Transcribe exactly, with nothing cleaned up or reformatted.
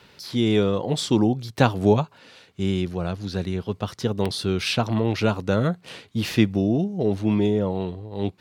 qui est, heu, en solo, guitare-voix et voilà, vous allez repartir dans ce charmant jardin. Il fait beau, on vous met en en